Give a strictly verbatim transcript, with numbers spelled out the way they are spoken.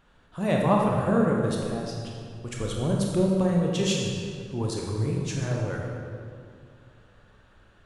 I have often heard of this passage, which was once built by a magician who was a great traveler.